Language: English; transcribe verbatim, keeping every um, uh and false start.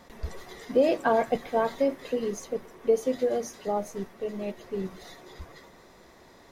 They are attractive trees with deciduous glossy pinnate leaves.